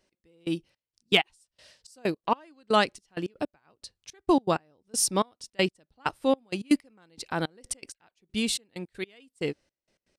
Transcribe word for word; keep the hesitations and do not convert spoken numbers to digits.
be yes. So I would like to tell you about Triple Whale, the smart data platform where you can manage analytics, attribution and creative